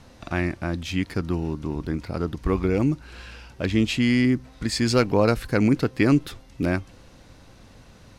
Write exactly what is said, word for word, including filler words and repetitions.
a, a dica do, do, da entrada do programa, a gente precisa agora ficar muito atento, né?